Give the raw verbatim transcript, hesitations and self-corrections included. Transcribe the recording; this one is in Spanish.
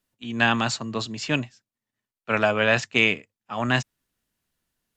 y nada más son dos misiones. Pero la verdad es que aún así